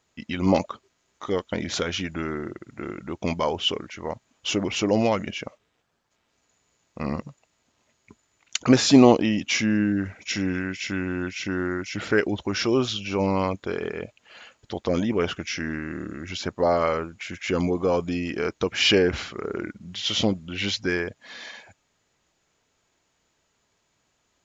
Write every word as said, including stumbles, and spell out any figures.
il manque quand, quand il s'agit de, de, de combat au sol, tu vois. Selon, selon moi, bien sûr. Mhm. Mais sinon, il- tu, tu, tu, tu, tu fais autre chose durant tes, ton temps libre? Est-ce que tu, je sais pas, tu, tu aimes regarder euh, Top Chef? Euh, ce sont juste des...